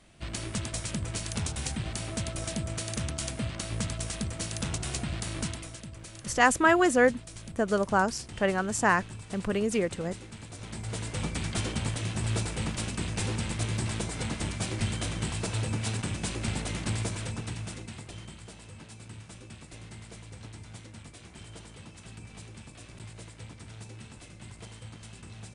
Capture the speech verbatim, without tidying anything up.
Just ask my wizard, said Little Klaus, treading on the sack and putting his ear to it.